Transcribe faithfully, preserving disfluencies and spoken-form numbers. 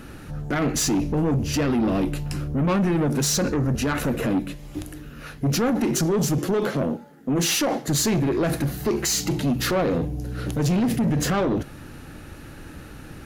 bouncy, almost jelly-like, reminded him of the centre of a Jaffa cake. He dragged it towards the plug hole and was shocked to see that it left a thick, sticky trail. As he lifted the towel